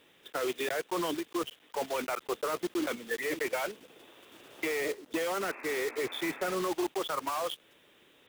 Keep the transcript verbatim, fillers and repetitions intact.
estabilidad económicos como el narcotráfico y la minería ilegal, que llevan a que existan unos grupos armados